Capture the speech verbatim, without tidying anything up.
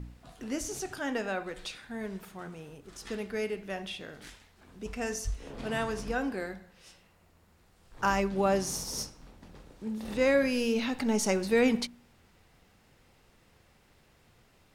This is a kind of a return for me. It's been a great adventure because when I was younger, I was very, how can I say, I was very